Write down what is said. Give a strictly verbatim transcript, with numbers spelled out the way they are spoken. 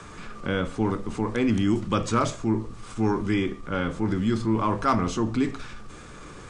uh, for for any view, but just for for the uh, for the view through our camera. So click